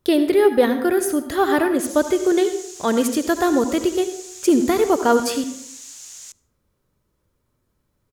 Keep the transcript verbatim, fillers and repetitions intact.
କେନ୍ଦ୍ରୀୟ ବ୍ୟାଙ୍କର ସୁଧ ହାର ନିଷ୍ପତ୍ତିକୁ ନେଇ ଅନିଶ୍ଚିତତା ମୋତେ ଟିକେ ଚିନ୍ତାରେ ପକାଉଛି।